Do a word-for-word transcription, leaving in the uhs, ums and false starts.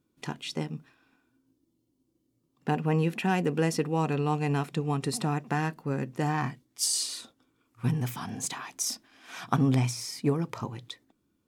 touch them. But when you've tried the blessed water long enough to want to start backward, that's when the fun starts. Unless you're a poet,